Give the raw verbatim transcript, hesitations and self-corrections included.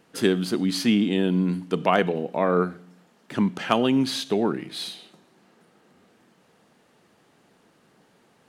narratives that we see in the Bible are compelling stories.